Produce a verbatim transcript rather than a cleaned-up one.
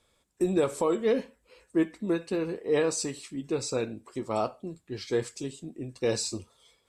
In der Folge widmete er sich wieder seinen privaten, geschäftlichen Interessen.